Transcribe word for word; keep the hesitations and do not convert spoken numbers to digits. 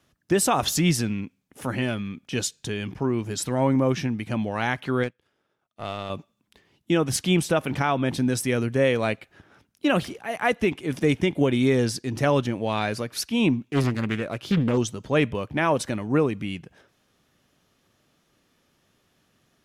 this offseason for him, just to improve his throwing motion, become more accurate. Uh, you know, the scheme stuff, and Kyle mentioned this the other day, like, you know, he, I, I think if they think what he is intelligent-wise, like, scheme isn't going to be that. Like, he knows the playbook. Now it's going to really be the,